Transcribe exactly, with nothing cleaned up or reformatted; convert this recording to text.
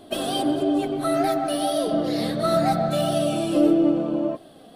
You're all I need, all I need.